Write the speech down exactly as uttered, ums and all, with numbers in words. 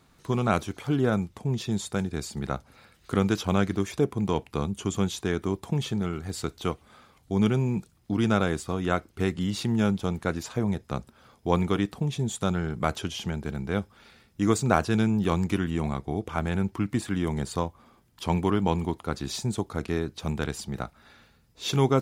폰은 아주 편리한 통신 수단이 됐습니다. 그런데 전화기도 휴대폰도 없던 조선시대에도 통신을 했었죠. 오늘은 우리나라에서 약 백이십 년 전까지 사용했던 원거리 통신 수단을 맞춰주시면 되는데요. 이것은 낮에는 연기를 이용하고 밤에는 불빛을 이용해서 정보를 먼 곳까지 신속하게 전달했습니다. 신호가